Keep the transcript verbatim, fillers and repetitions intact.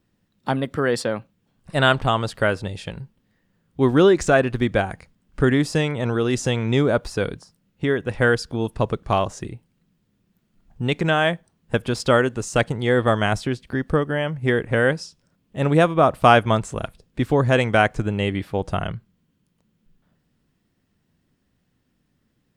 I'm Nick Pareso. And I'm Thomas Krasnation. We're really excited to be back, producing and releasing new episodes here at the Harris School of Public Policy. Nick and I have just started the second year of our master's degree program here at Harris, and we have about five months left before heading back to the Navy full-time.